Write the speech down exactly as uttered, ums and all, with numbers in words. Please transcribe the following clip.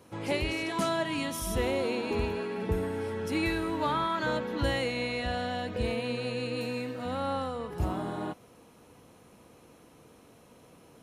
Hey, what do you say? Do you wanna play a game of hearts?